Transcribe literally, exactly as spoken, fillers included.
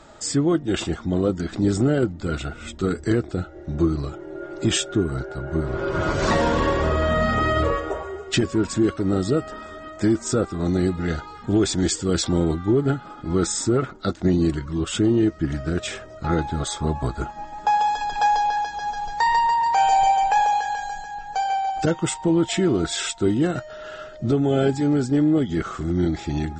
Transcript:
Сегодняшних молодых не знают даже, что это было и что это было. Четверть века назад, тридцатого ноября восемьдесят восьмого года, в СССР отменили глушение передач «Радио Свобода». Так уж получилось, что я, думаю, один из немногих в Мюнхене,